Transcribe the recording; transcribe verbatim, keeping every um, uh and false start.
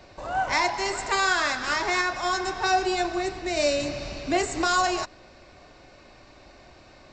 At this time, I have on the podium with me Miss Molly